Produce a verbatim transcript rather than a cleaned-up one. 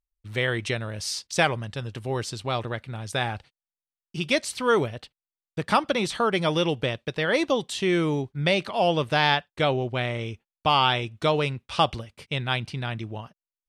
very generous settlement, and the divorce as well to recognize that. He gets through it. The company's hurting a little bit, but they're able to make all of that go away by going public in nineteen ninety-one.